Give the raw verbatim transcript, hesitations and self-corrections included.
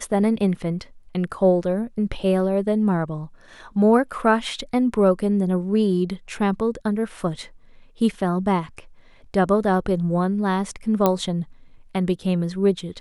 than an infant, and colder and paler than marble, more crushed and broken than a reed trampled underfoot, he fell back, doubled up in one last convulsion, and became as rigid